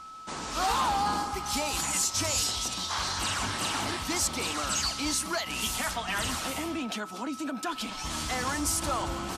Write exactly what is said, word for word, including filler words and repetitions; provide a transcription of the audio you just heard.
The game has changed. And this gamer is ready. Be careful, Aaron. I am being careful. Why do you think I'm ducking? Aaron Stone.